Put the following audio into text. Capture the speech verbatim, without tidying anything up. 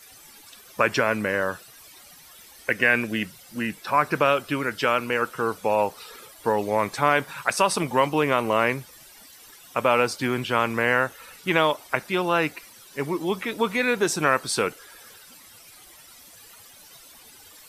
by John Mayer. Again, we we talked about doing a John Mayer curveball for a long time. I saw some grumbling online about us doing John Mayer. You know, I feel like, and we'll get, we'll get into this in our episode.